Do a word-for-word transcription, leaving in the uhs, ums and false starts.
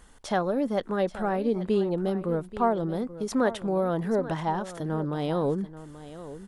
Tell her that my pride in being a member of Parliament is much more on her behalf than on my own.